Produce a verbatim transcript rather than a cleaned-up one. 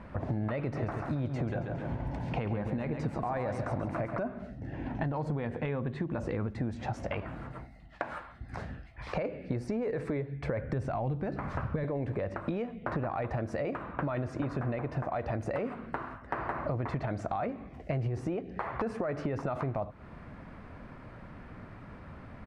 negative e to the, okay, we have negative I as a common factor, and also we have a over two plus a over two is just a. Okay, you see, if we track this out a bit, we are going to get e to the I times a minus e to the negative I times a over two times I, and you see, this right here is nothing but